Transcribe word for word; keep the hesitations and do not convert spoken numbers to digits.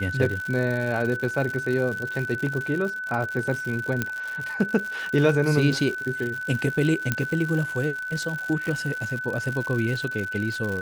¿En De, serio? de, de pesar, qué sé yo, ochenta y pico kilos a pesar cincuenta. Y lo hacen unos Sí, meses. sí. Sí, sí. ¿En qué peli, en qué película fue eso? Justo hace, hace, po- hace poco vi eso que, que él hizo